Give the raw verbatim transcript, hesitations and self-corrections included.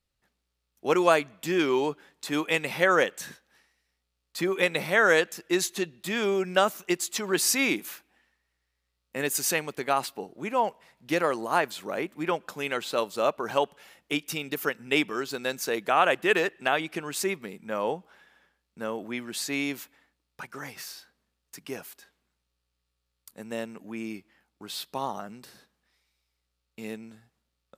What do I do to inherit? To inherit is to do nothing, it's to receive. And it's the same with the gospel. We don't get our lives right. We don't clean ourselves up or help eighteen different neighbors and then say, God, I did it, now you can receive me. No, no, we receive by grace. It's a gift. And then we respond in